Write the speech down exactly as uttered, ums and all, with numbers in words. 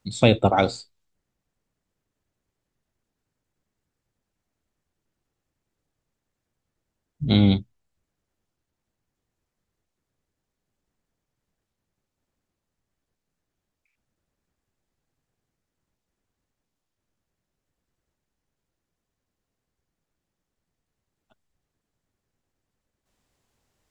يسيطر على الس- مم.